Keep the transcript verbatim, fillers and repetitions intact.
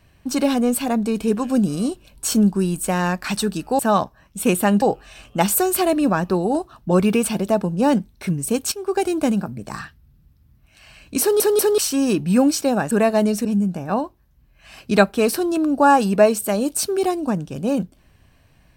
손질을 하는 사람들 대부분이 친구이자 가족이고서 세상도 낯선 사람이 와도 머리를 자르다 보면 금세 친구가 된다는 겁니다. 이 손님, 손님, 손님 씨 미용실에 와서 돌아가는 소리 했는데요. 이렇게 손님과 이발사의 친밀한 관계는